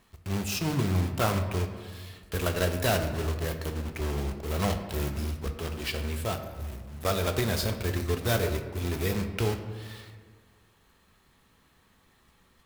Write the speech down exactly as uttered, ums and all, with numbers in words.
non solo e non tanto per la gravità di quello che è accaduto quella notte di quattordici anni fa. Vale la pena sempre ricordare che quell'evento